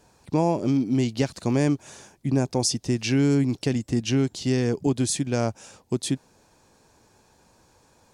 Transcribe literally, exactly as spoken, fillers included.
mais il garde quand même une intensité de jeu, une qualité de jeu qui est au-dessus de la, au-dessus de